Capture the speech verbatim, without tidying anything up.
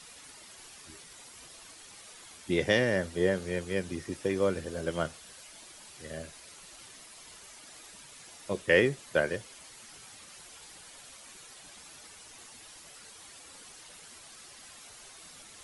Bien, bien, bien, bien. dieciséis goles el alemán. Bien. Ok, dale.